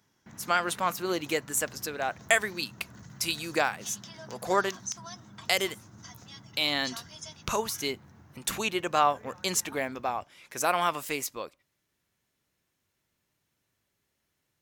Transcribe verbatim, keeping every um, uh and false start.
It's my responsibility to get this episode out every week to you guys. Recorded, edited, and posted, and tweeted about, or Instagram about, because I don't have a Facebook.